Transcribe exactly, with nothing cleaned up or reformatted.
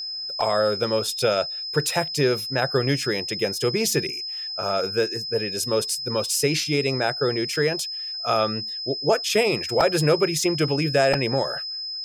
are the most uh, protective macronutrient against obesity, uh, that, that it is most the most satiating macronutrient. Um, what changed? Why does nobody seem to believe that anymore?